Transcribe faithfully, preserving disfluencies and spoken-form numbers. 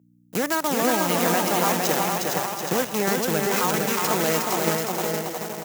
You're not alone in your mental health journey. We're here to empower you to live.